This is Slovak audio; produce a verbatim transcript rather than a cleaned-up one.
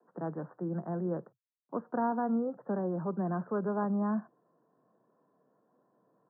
sestra Justine Elliot, o správaní, ktoré je hodné nasledovania